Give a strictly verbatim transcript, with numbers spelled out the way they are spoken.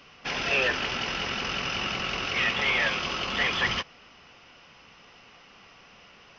ten. Yeah, ten. ten sixty.